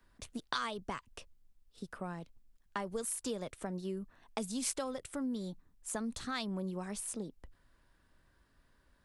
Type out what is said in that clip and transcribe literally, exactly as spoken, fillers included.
the eye back," he cried. "I will steal it from you, as you stole it from me, some time when you are asleep."